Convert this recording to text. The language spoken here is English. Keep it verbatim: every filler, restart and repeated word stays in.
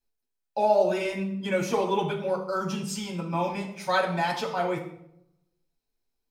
all in, you know, show a little bit more urgency in the moment, try to match up my way